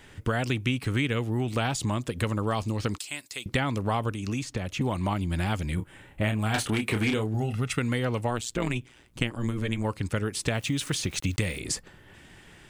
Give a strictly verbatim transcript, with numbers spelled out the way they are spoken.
Bradley B. Cavito ruled last month that Governor Ralph Northam can't take down the Robert E. Lee statue on Monument Avenue. And last week, Cavito ruled Richmond Mayor LeVar Stoney can't remove any more Confederate statues for sixty days.